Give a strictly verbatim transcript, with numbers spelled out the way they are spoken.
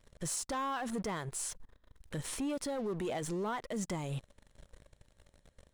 the star of the dance. The theatre will be as light as day.